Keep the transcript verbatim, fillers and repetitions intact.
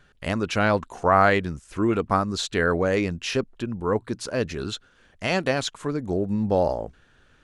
and the child cried and threw it upon the stairway and chipped and broke its edges, and asked for the golden ball.